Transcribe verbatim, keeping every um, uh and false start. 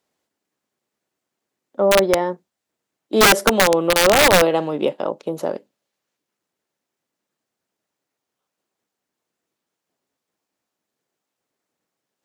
Oh, ya. ¿Y es como nueva o era muy vieja o quién sabe?